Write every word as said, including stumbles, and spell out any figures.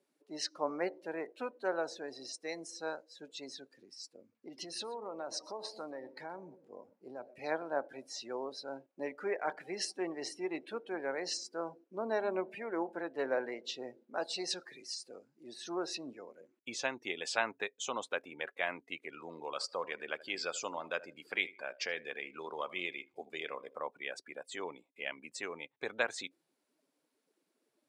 di scommettere tutta la sua esistenza su Gesù Cristo. Il tesoro nascosto nel campo e la perla preziosa, nel cui acquisto investire tutto il resto, non erano più le opere della legge, ma Gesù Cristo, il suo Signore. I santi e le sante sono stati i mercanti che lungo la storia della Chiesa sono andati di fretta a cedere i loro averi, ovvero le proprie aspirazioni e ambizioni, per darsi